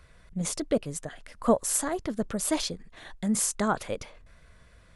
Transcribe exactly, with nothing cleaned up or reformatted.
Mister Bickersdyke caught sight of the procession and started.